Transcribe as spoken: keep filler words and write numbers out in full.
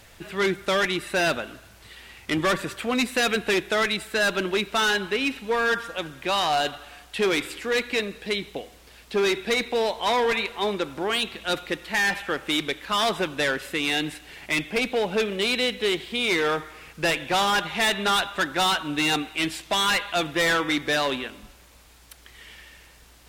through thirty-seven. In verses twenty-seven through thirty-seven, we find these words of God to a stricken people, to a people already on the brink of catastrophe because of their sins, and people who needed to hear that God had not forgotten them in spite of their rebellion.